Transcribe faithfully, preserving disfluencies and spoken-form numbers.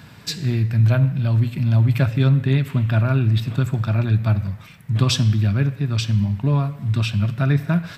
Eh, tendrán la ubic- en la ubicación de Fuencarral, el distrito de Fuencarral El Pardo, dos en Villaverde, dos en Moncloa, dos en Hortaleza